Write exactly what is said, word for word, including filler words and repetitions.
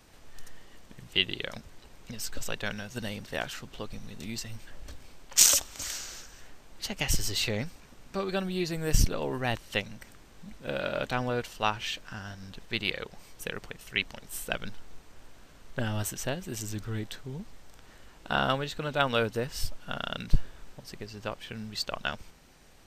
video. It's because I don't know the name of the actual plugin we're using, which I guess is a shame. But we're going to be using this little red thing. Uh, download, flash, and video zero point three point seven. Now, as it says, this is a great tool. And uh, we're just going to download this, and once it gives us the option, we start now.